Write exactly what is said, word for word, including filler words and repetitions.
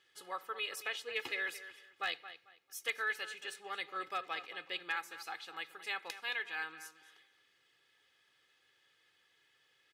work for me, especially if there's like stickers that you just want to group up like in a big massive section. Like for example, Planner Gems.